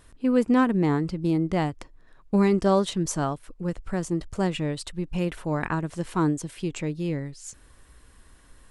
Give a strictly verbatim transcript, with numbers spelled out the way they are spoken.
He was not a man to be in debt, or indulge himself with present pleasures to be paid for out of the funds of future years.